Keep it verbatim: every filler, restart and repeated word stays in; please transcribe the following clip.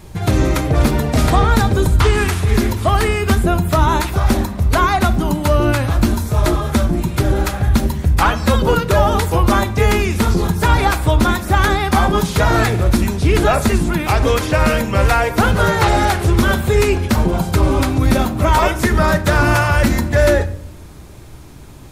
Fall of the Spirit, Holy Ghost and fire, light of the world, and open door for my days, tire for my time. I will shine until Jesus is real. I go shine my light from my head to my feet. I was born with a price in my time.